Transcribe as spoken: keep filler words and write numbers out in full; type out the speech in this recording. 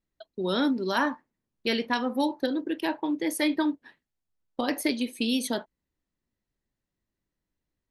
atuando lá, e ele estava voltando para o que ia acontecer, então pode ser difícil